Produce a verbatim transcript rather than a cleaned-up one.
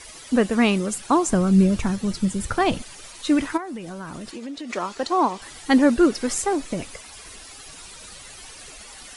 But the rain was also a mere trifle to Missus Clay. She would hardly allow it even to drop at all, and her boots were so thick.